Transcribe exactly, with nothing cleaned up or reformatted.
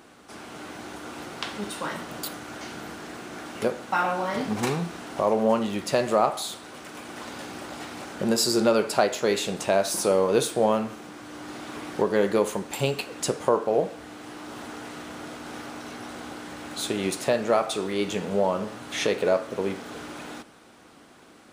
Which one? Yep. Bottle one? Mm-hmm. Bottle one, you do ten drops. And this is another titration test. So this one, we're going to go from pink to purple. So you use ten drops of reagent one, shake it up, it'll be